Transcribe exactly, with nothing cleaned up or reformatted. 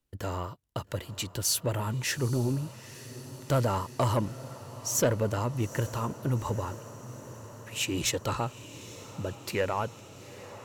यदा अपरिचितस्वरान् शृणोमि तदा अहं सर्वदा व्यग्रताम् अनुभवामि, विशेषतः मध्यरात्रि।